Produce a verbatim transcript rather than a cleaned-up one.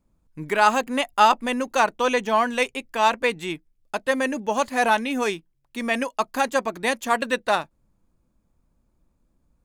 ਗ੍ਰਾਹਕ ਨੇ ਆਪ ਮੈਨੂੰ ਘਰ ਤੋਂ ਲਿਜਾਉਣ ਲਈ ਇੱਕ ਕਾਰ ਭੇਜੀ ਅਤੇ ਮੈਨੂੰ ਬਹੁਤ ਹੈਰਾਨੀ ਹੋਈ ਕਿ ਮੈਨੂੰ ਅੱਖਾਂ ਝਪਕਦਿਆਂ ਛੱਡ ਦਿੱਤਾ।